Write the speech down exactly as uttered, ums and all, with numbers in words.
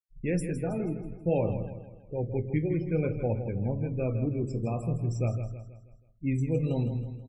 jeste da li Ford kao počivalište lepote može da bude u saglasnosti sa izvornom